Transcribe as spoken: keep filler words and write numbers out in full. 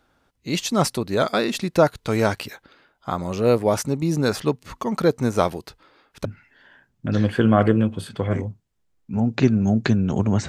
Iść na studia, a jeśli tak, to jakie? A może własny biznes lub konkretny zawód? ما دام الفيلم عجبني وقصته حلوة ممكن ممكن نقول مثلا